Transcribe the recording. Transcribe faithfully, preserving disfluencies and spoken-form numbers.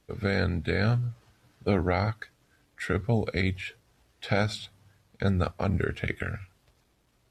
Van Dam, The Rock, Triple H, Test, and The Undertaker.